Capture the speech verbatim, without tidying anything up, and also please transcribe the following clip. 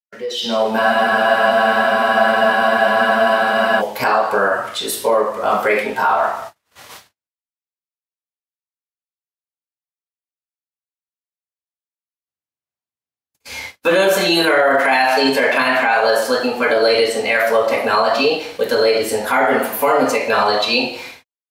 Traditional caliper, which is for uh, braking power. For those of you who are triathletes or time trialists looking for the latest in airflow technology with the latest in carbon performance technology,